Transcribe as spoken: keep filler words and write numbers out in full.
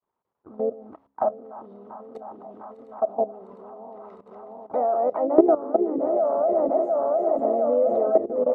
I know you're on, I know you're on, I know you're on, I know you're on, I know you're on.